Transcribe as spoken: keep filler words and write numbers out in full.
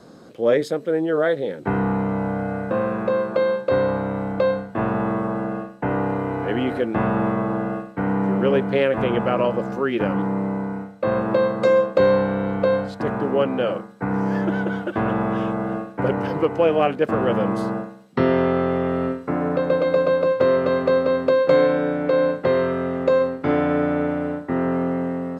Play something in your right hand. Maybe you can, if you're really panicking about all the freedom, stick to one note. but, but play a lot of different rhythms.